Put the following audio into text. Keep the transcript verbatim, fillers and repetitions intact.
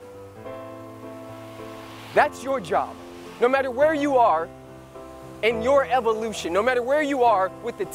That's your job. No matter where you are in your evolution, no matter where you are with the